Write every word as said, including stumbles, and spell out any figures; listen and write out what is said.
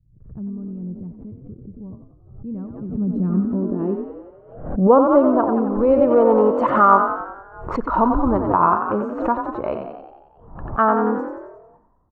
I'm money energetic, which is what, you know, it's my jam all day. One thing that we really, really need to have to complement that is strategy. And